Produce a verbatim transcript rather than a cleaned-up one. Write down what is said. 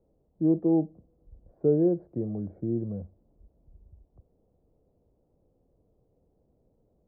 ютуб советские мультфильмы